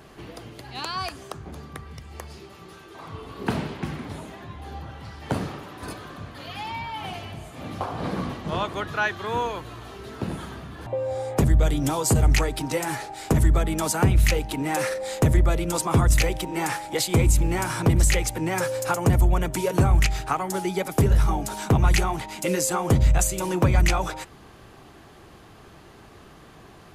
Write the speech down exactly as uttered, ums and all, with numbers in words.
Rồi. Oh, good try, bro. Everybody knows that I'm breaking down. Everybody knows I ain't faking now. Everybody knows my heart's vacant now. Yeah, she hates me now, I made mistakes, but now I don't ever wanna be alone. I don't really ever feel at home. On my own, in the zone, that's the only way I know.